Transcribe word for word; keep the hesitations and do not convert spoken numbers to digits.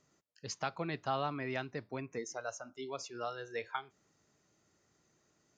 Está conectada mediante puentes a las antiguas ciudades de Hankou.